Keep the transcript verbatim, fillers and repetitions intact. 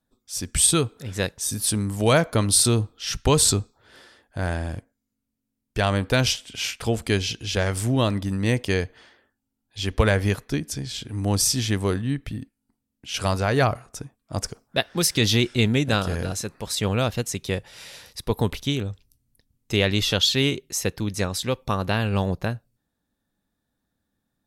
C'est plus ça. Exact. Si tu me vois comme ça, je suis pas ça. Euh, puis en même temps, je, je trouve que j'avoue, entre guillemets, que j'ai pas la vérité. Tu sais. Moi aussi, j'évolue, puis je suis rendu ailleurs. Tu sais. En tout cas. Ben, moi, ce que j'ai aimé dans, okay. dans cette portion-là, en fait, c'est que c'est pas compliqué. Là. T'es allé chercher cette audience-là pendant longtemps.